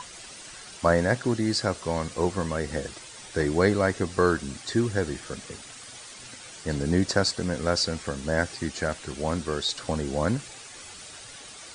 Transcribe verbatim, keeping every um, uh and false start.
My iniquities have gone over my head. They weigh like a burden too heavy for me. In the New Testament lesson from Matthew chapter one, verse twenty-one,